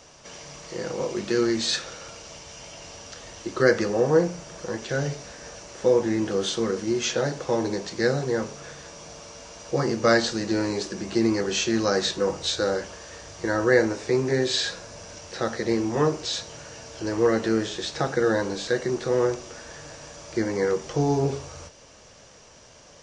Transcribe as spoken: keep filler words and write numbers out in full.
Now what we do is you grab your line, okay, fold it into a sort of U shape, holding it together. Now what you're basically doing is the beginning of a shoelace knot. So, you know, around the fingers, tuck it in once, and then what I do is just tuck it around the second time, giving it a pull,